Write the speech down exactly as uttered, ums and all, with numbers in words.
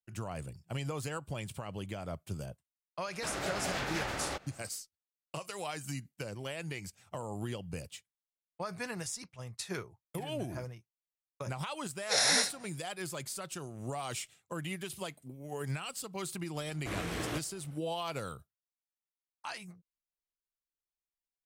driving. I mean, those airplanes probably got up to that. Oh, I guess it does have wheels. Yes. Otherwise, the, the landings are a real bitch. Well, I've been in a seaplane, too. You didn't have any, but. Now, how is that? I'm assuming that is like such a rush. Or do you just like, we're not supposed to be landing on this. This is water. I